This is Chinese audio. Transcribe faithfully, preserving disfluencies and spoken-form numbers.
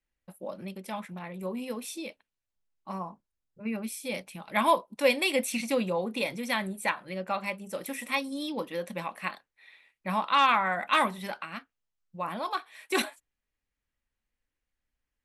火的那个叫什么来着？鱿鱼游戏。哦，鱿鱼游戏也挺好。然后对，那个其实就有点就像你讲的那个高开低走，就是它一我觉得特别好看，然后二二我就觉得，啊，完了吗？就